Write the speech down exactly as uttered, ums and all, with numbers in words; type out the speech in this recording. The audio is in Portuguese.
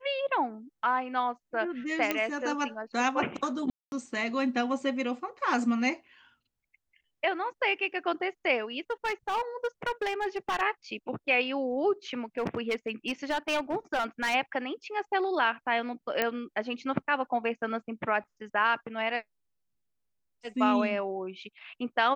viram. Ai, nossa, Meu Deus sério, do céu, essa tava, assim, eu acho que tava foi. todo mundo cego, ou então você virou fantasma, né? Eu não sei o que que aconteceu. Isso foi só um dos problemas de Paraty, porque aí o último que eu fui recente, isso já tem alguns anos. Na época nem tinha celular, tá? Eu não, tô- eu, a gente não ficava conversando assim pro WhatsApp, não era igual é Sim. hoje. Então,